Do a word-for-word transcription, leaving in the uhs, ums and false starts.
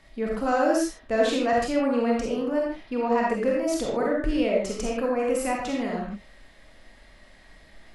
Your clothes, those you left here when you went to England, you will have the goodness to order Pierre to take away this afternoon.